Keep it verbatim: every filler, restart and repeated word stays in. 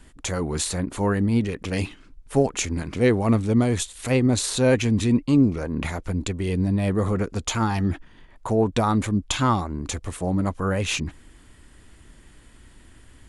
Joe was sent for immediately. Fortunately, one of the most famous surgeons in England happened to be in the neighbourhood at the time, called down from town to perform an operation.